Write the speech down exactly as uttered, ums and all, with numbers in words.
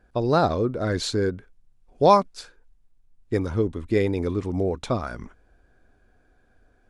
Aloud, I said, "What?" in the hope of gaining a little more time.